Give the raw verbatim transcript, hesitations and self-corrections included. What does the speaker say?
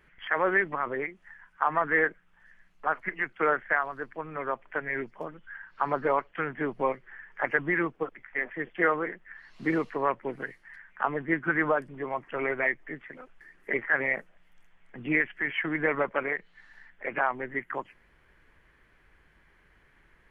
স্বাভাবিকভাবেই আমাদের মার্কিন যুক্তরাষ্ট্রে আমাদের পণ্য রপ্তানির উপর, আমাদের অর্থনীতির উপর একটা বিরূপ প্রতিক্রিয়া সৃষ্টি হবে, বিরূপ প্রভাব পড়বে। আমি দীর্ঘদিন বাণিজ্য মন্ত্রণালয়ের দায়িত্বে ছিল, এখানে জিএসপির সুবিধার ব্যাপারে এটা আমেরিকা